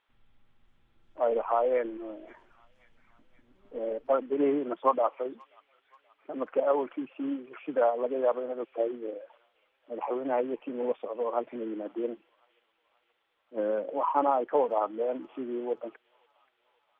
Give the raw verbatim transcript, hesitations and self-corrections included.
ay lahaayeen bilihii ina soo dhaafay sanadka awalkiisii sida laga yaabo inaad ogtahay madaxweynaha iyo tiim ula socdo oo halkan ay yimaadeen waxaana ay ka wada hadleen sidii wadanka